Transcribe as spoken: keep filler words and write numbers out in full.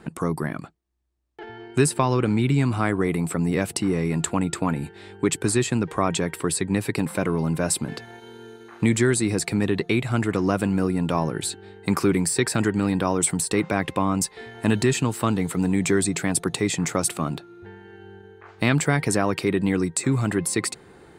program. This followed a medium-high rating from the F T A in twenty twenty, which positioned the project for significant federal investment. New Jersey has committed eight hundred eleven million dollars, including six hundred million dollars from state-backed bonds and additional funding from the New Jersey Transportation Trust Fund. Amtrak has allocated nearly two hundred sixty